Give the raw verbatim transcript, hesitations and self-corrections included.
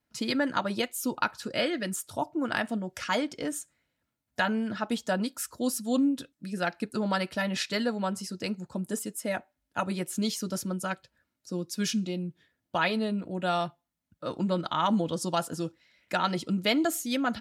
Themen, aber jetzt so aktuell, wenn es trocken und einfach nur kalt ist, dann habe ich da nichts groß wund. Wie gesagt, gibt immer mal eine kleine Stelle, wo man sich so denkt, wo kommt das jetzt her? Aber jetzt nicht so, dass man sagt, so zwischen den Beinen oder äh, unter den Armen oder sowas, also gar nicht. Und wenn das jemand